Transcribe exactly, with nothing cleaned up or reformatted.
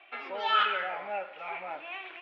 رحمات رحمات